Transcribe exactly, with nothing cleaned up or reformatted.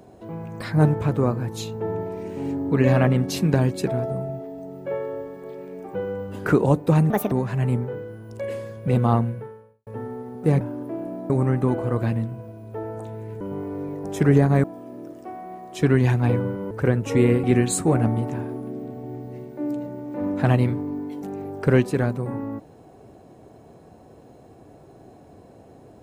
강한 파도와 같이 우리를 하나님 친다 할지라도 그 어떠한 것도 하나님 내 마음 빼앗 오늘도 걸어가는 주를 향하여 주를 향하여 그런 주의 길을 소원합니다. 하나님 그럴지라도